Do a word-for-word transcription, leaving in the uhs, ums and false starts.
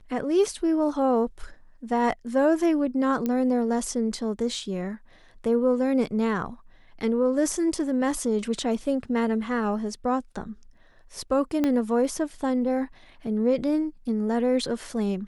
At least we will hope that though they would not learn their lesson till this year, they will learn it now, and will listen to the message which I think Madam How has brought them, spoken in a voice of thunder and written in letters of flame.